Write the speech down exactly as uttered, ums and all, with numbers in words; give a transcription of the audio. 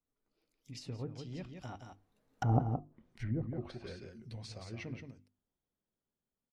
Il se retire à à puis à Courcelles, dans sa région natale.